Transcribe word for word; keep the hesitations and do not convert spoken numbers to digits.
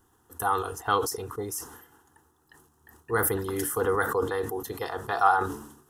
of downloads helps increase revenue for the record label to get a better um,